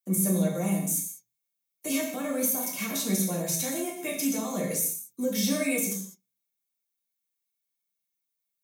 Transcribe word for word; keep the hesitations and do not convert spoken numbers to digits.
and similar brands. They have buttery soft cashmere sweaters starting at fifty dollars. Luxurious